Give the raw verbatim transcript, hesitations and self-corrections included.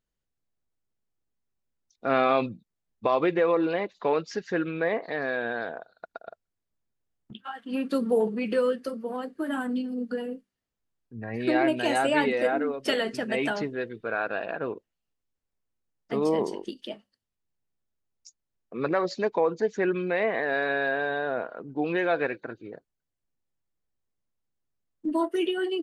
अ, बॉबी देओल ने कौन सी फिल्म में अ, यार ये तो बॉबी देओल तो बहुत पुरानी हो गए। नहीं यार, मैं नया कैसे भी याद है यार करूं, वो, अभी चलो अच्छा नई बताओ। चीजें भी पर आ रहा है यार वो। अच्छा अच्छा तो ठीक है। मतलब उसने कौन सी फिल्म में अ, गूंगे का कैरेक्टर किया? बॉबी देओल ने